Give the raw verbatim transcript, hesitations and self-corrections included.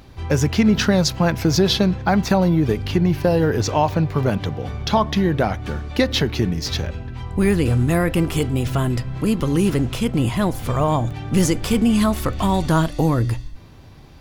As a kidney transplant physician, I'm telling you that kidney failure is often preventable. Talk to your doctor. Get your kidneys checked. We're the American Kidney Fund. We believe in kidney health for all. Visit kidney health for all dot org.